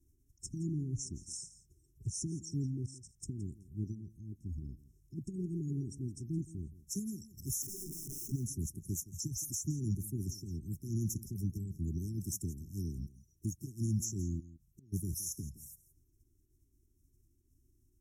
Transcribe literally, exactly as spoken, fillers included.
Tiny essence, a sensual mist tonic without alcohol. I don't even know what it's meant to be for. So yeah, the explosive, because just this morning before the show, I've gone into Covent Garden with my eldest daughter, Aaron, who's getting into all this stuff.